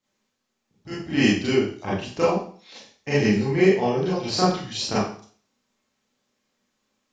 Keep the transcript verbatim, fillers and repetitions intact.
Peuplée de habitants, elle est nommée en l'honneur de saint Augustin.